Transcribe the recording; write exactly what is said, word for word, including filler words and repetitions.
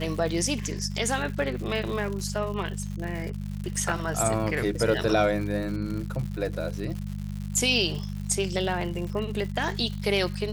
en varios sitios. Esa me, me, me ha gustado más, la de Pizza Master. Ah, ok, creo que pero te la venden completa, ¿sí? Sí, sí, le la venden completa y creo que